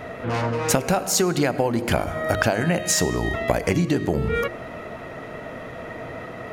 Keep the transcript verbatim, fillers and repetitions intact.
Saltatio Diabolica, a clarinet solo by Eddie de Boom.